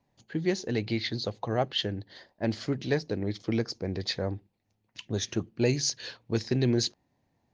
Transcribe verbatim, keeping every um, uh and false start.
Previous allegations of corruption and fruitless and wasteful expenditure which took place within the municipality